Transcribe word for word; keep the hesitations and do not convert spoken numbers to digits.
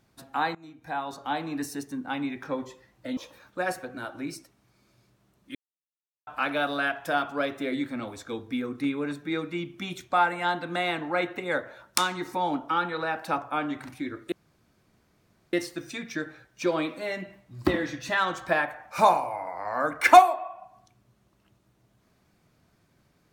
I need pals, I need assistants, I need a coach. And last but not least, I got a laptop right there. You can always go B O D. What is B O D? Beachbody on demand, right there on your phone, on your laptop, on your computer. It's the future. Join in. There's your challenge pack. Hardcore.